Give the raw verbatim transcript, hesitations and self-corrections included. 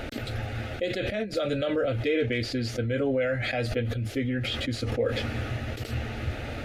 It depends on the number of databases the middleware has been configured to support.